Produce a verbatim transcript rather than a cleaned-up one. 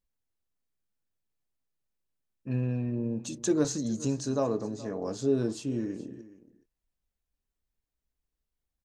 嗯，这这个是已经知道的东西，我是去